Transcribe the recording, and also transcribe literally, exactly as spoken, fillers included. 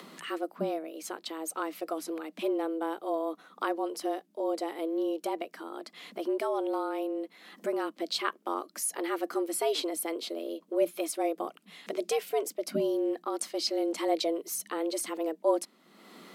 have a query such as I've forgotten my PIN number or I want to order a new debit card, they can go online, bring up a chat box and have a conversation essentially with this robot. But the difference between artificial intelligence and just having a auto